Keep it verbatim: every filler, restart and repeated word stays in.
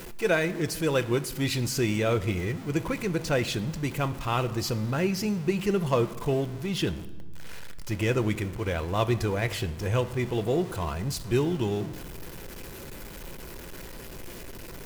G'day, it's Phil Edwards, Vision C E O here, with a quick invitation to become part of this amazing beacon of hope called Vision. Together we can put our love into action to help people of all kinds build or